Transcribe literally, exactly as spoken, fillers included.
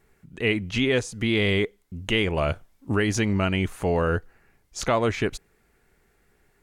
a G S B A gala raising money for scholarships.